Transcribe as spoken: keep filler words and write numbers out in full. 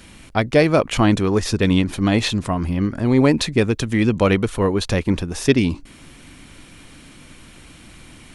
I gave up trying to elicit any information from him, and we went together to view the body before it was taken to the city.